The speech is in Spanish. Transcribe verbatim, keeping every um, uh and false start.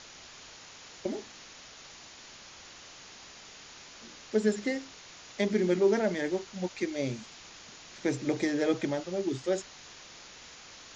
¿Cómo? Pues es que, en primer lugar, a mí algo como que me, pues lo que de lo que más no me gustó es